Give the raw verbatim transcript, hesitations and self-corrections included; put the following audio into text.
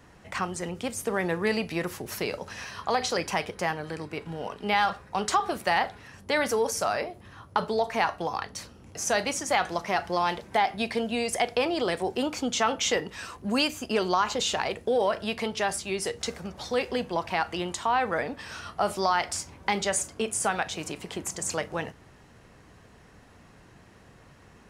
It comes in and gives the room a really beautiful feel. I'll actually take it down a little bit more. Now, on top of that, there is also a block-out blind. So this is our block-out blind that you can use at any level in conjunction with your lighter shade, or you can just use it to completely block out the entire room of light, and just, it's so much easier for kids to sleep when